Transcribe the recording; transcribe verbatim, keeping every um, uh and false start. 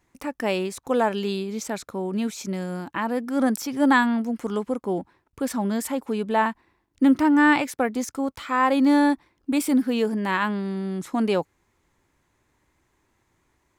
थाखाय स्कलारलि रिसार्सखौ नेवसिनो आरो गोरोन्थि गोनां बुंफुरलुफोरखौ फोसावनो सायख'योब्ला नोंथाङा एक्सपार्टिजखौ थारैनो बेसेन होयो होन्ना आं सन्देह'।